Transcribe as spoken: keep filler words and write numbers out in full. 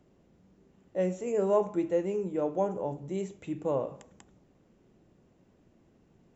and sing along pretending you're one of these people